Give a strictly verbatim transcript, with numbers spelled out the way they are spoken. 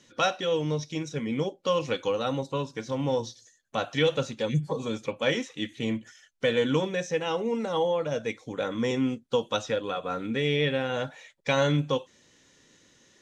patio unos quince minutos, recordamos todos que somos patriotas y que amamos nuestro país y fin. Pero el lunes era una hora de juramento, pasear la bandera, canto,